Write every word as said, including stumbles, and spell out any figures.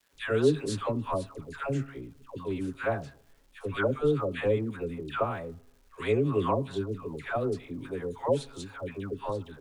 There is in some parts of the country a belief that, if lepers are buried when they die, rain will not visit the locality where their corpses have been deposited.